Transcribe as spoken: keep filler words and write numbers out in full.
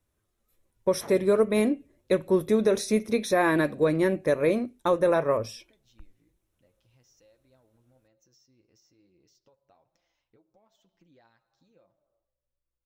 Posteriorment, el cultiu dels cítrics ha anat guanyant terreny al de l'arròs.